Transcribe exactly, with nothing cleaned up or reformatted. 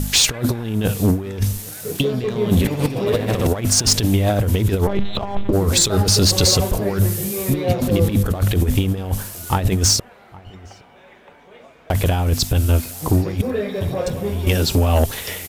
struggling with email and you don't really have the right system yet, or maybe the right software or services to support helping you be productive with email, I think this is check it out. It's been a great thing to me as well.